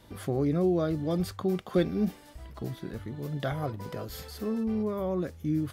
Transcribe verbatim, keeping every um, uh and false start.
For, you know, I once called Quentin, calls everyone darling, he does. So I'll let you